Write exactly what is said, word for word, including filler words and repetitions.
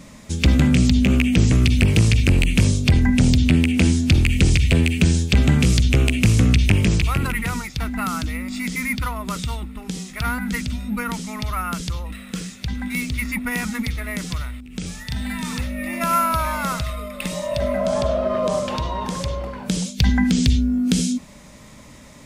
Quando arriviamo in statale ci si ritrova sotto un grande tubero colorato. Chi, chi si perde mi telefona.